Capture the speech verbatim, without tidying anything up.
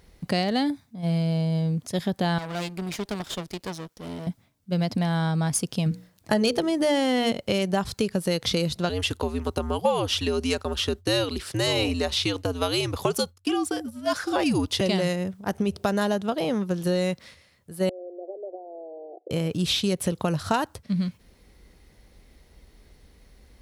כאלה. צריך את אולי גמישות המחשבתית הזאת באמת מהמעסיקים. אני תמיד העדפתי כזה, כשיש דברים שקובעים אותם מראש, להודיע כמה שיותר לפני, להשאיר את הדברים, בכל זאת, כאילו זה, זה אחריות של, את מתפנה לדברים, אבל זה, זה נורא נורא אישי אצל כל אחת.